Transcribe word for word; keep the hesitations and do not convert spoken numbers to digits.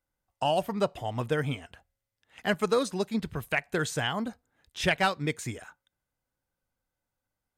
all from the palm of their hand. And for those looking to perfect their sound, check out Mixia.